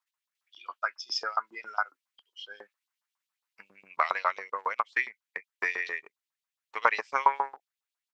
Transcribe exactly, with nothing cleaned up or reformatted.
y los taxis se van bien largos. Entonces, mm, vale, vale, bro. Bueno, sí. Este, tocaría eso